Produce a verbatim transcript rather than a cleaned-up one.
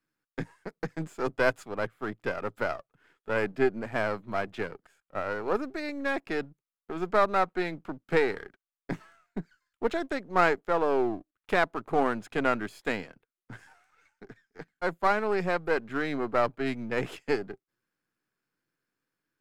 And so that's what I freaked out about, that I didn't have my jokes. Uh, it wasn't being naked. It was about not being prepared, which I think my fellow Capricorns can understand. I finally have that dream about being naked.